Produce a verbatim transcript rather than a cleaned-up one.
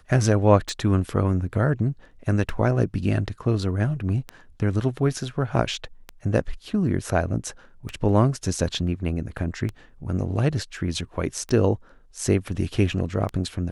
As I walked to and fro in the garden, and the twilight began to close around me, their little voices were hushed, and that peculiar silence which belongs to such an evening in the country, when the lightest trees are quite still, save for the occasional droppings from the